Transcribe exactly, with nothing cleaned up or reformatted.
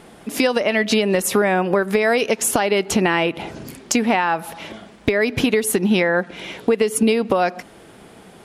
Feel the energy in this room. We're very excited tonight to have Barry Peterson here with his new book,